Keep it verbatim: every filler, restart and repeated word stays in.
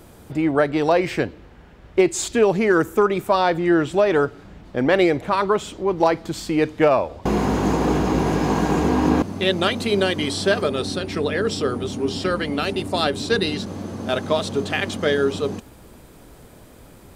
deregulation. It's still here thirty-five years later, and many in Congress would like to see it go. In nineteen ninety-seven, Essential Air Service was serving ninety-five cities at a cost to taxpayers of